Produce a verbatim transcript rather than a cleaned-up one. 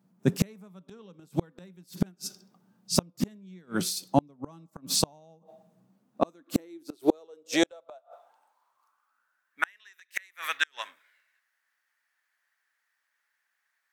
The cave of Adullam is where David spent some ten years on the run from Saul. Other caves as well in Judah, but mainly the cave of Adullam.